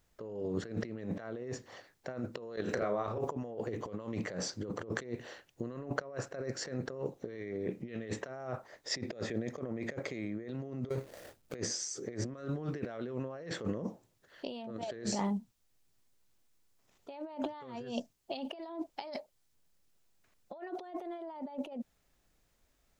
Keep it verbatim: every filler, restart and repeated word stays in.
tanto sentimentales, tanto el trabajo como económicas. Yo creo que uno nunca va a estar exento eh, y en esta situación económica que vive el mundo, pues es más vulnerable uno a eso, ¿no? Sí, es Entonces, verdad. Sí, es verdad. Y entonces, es que los, el, uno puede tener la edad que